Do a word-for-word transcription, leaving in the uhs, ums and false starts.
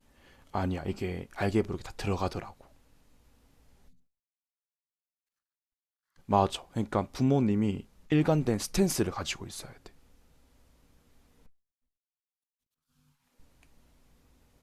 아니야, 이게 알게 모르게 다 들어가더라고. 맞아. 그러니까 부모님이 일관된 스탠스를 가지고 있어야 돼.